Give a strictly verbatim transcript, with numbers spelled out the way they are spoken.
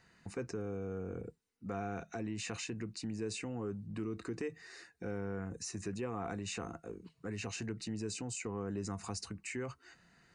en fait euh, bah aller chercher de l'optimisation euh, de l'autre côté, euh, c'est-à-dire aller, cher- aller chercher de l'optimisation sur les infrastructures,